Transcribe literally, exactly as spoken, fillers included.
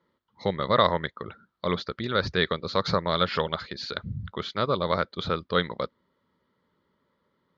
Homme varahommikul alustab Ilves teekonda Saksamaale Schonachisse, kus nädalavahetusel toimuvad